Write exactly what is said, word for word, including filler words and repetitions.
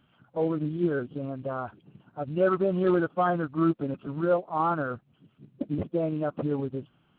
over the years. And uh, I've never been here with a finer group, and it's a real honor to be standing up here with this